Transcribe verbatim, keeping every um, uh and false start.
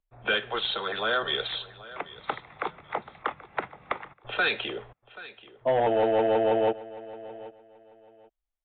That was so hilarious. Thank you. Thank you. Oh, whoa, whoa, whoa, whoa, whoa.